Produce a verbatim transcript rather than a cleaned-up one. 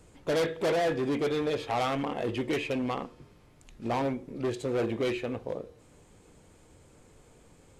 correct કર્યા જેથી કરીને શાળામાં એજ્યુકેશનમાં લોંગ ડિસ્ટન્સ એજ્યુકેશન હોય